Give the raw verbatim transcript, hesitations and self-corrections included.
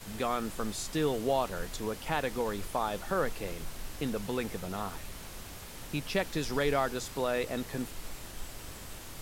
gone from still water to a Category five hurricane in the blink of an eye. He checked his radar display and confirmed